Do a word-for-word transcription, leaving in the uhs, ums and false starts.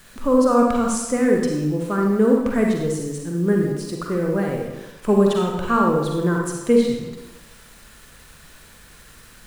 Suppose our posterity will find no prejudices and limits to clear away, for which our powers were not sufficient.